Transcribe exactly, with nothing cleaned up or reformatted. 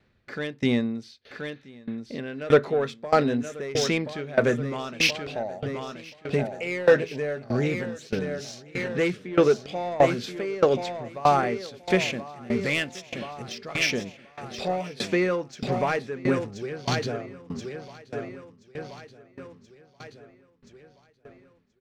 Corinthians, Corinthians, in another correspondence, in another they seem to have admonished Paul. Admonished They've Paul. aired their grievances. They feel that Paul has failed to provide sufficient and advanced instruction. Paul has failed to provide them with wisdom.